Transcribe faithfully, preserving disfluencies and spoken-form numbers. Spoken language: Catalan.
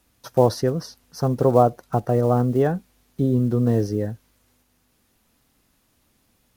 Els fòssils s'han trobat a Tailàndia i Indonèsia.